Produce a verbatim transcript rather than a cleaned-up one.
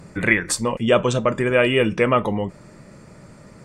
Reels, ¿no? Y ya pues a partir de ahí el tema como